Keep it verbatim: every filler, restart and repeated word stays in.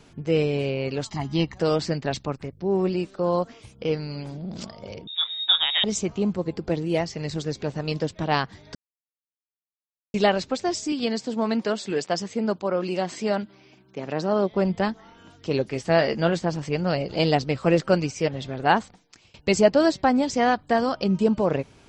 de los trayectos en transporte público, eh, eh, ese tiempo que tú perdías en esos desplazamientos para... Si la respuesta es sí y en estos momentos lo estás haciendo por obligación, te habrás dado cuenta que lo que está, no lo estás haciendo en, en las mejores condiciones, ¿verdad? Pese a todo, España se ha adaptado en tiempo récord.